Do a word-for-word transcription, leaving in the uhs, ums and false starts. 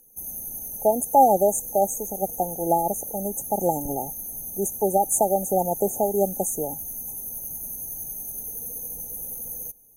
Consta de dos cossos rectangulars units per l'angle, disposats segons la mateixa orientació.